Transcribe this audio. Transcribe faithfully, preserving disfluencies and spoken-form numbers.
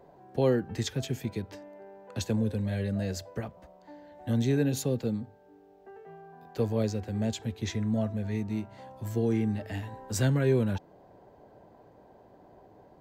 Por diçka që fiket është e mujtur me Rinez prap. Në ngjitjen e sotëm, të vajzat e meqme kishin marrë me veti vojin e zemra jona.